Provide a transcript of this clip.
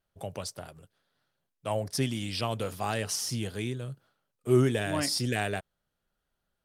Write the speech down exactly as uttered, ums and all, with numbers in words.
compostable. Donc, tu sais, les genres de verre cirés, là, eux, la, ouais. si la, la